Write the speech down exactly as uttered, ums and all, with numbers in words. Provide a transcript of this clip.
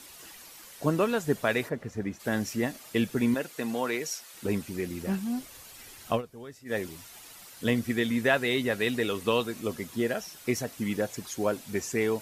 Cuando hablas de pareja que se distancia, el primer temor es la infidelidad. Uh-huh. Ahora te voy a decir algo. La infidelidad de ella, de él, de los dos, de lo que quieras, es actividad sexual, deseo,